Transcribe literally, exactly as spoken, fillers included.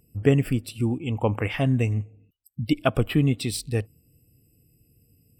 benefit you in comprehending the opportunities that